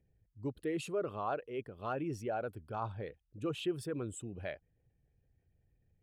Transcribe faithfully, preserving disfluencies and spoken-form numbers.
گپتیشور غار ایک غاری زیارت گاہ ہے جو شیو سے منسوب ہے۔